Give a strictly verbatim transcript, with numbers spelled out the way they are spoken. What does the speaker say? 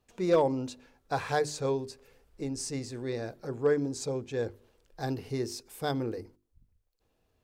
beyond a household in Caesarea, a Roman soldier and his family.